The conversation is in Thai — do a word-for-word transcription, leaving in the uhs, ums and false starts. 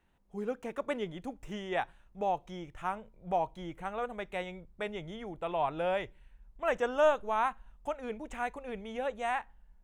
หุยแล้วแกก็เป็นอย่างนี้ทุกทีอ่ะบอกกี่ครั้งบอกกี่ครั้งแล้วทำไมแกยังเป็นอย่างนี้อยู่ตลอดเลยเมื่อไหร่จะเลิกวะคนอื่นผู้ชายคนอื่นมีเยอะแยะ